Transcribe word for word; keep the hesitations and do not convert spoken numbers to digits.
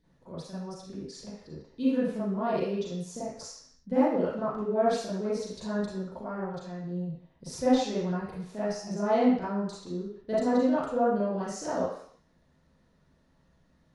Of course, that was to be expected, even from my age and sex. Then will it not be worse than a waste of time to inquire what I mean, especially when I confess, as I am bound to do, that I do not well know myself.